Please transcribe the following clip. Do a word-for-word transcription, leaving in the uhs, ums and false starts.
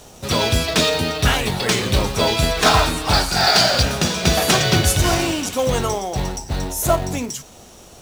I ain't afraid of no ghosts. Ghostbusters! Something strange going on. Something